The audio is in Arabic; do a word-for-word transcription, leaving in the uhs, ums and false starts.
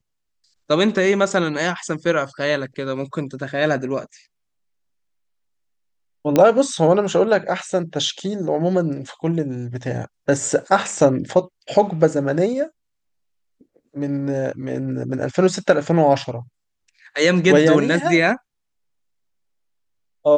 طب انت ايه مثلا، ايه احسن فرقة في خيالك كده ممكن تتخيلها دلوقتي؟ والله بص، هو انا مش هقول لك احسن تشكيل عموما في كل البتاع، بس احسن فت- حقبه زمنيه من من من ألفين وستة ل ألفين وعشرة ايام جد والناس ويليها. دي، ها؟